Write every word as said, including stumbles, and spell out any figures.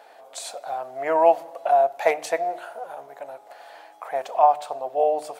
Um, mural uh, painting. Um, we're going to create art on the walls of